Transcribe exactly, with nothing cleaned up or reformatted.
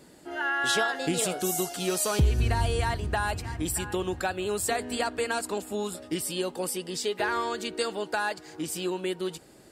E se tudo que eu sonhei virar realidade? E se tô no caminho certo e apenas confuso? E se eu conseguir chegar onde tenho vontade? E se o medo de